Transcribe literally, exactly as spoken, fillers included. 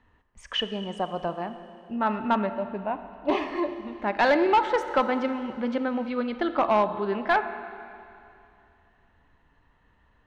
Skrzywienie zawodowe. Mam, mamy to chyba. Tak, ale mimo wszystko będziemy, będziemy mówiły nie tylko o budynkach,